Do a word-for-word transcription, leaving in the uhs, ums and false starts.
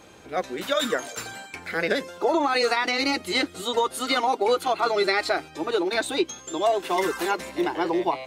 跟硅胶一样，弹得很。锅洞那里燃点点地，如果直接拿锅炒，它容易燃起来。我们就弄点水，弄到瓢后，等下自己慢慢融化。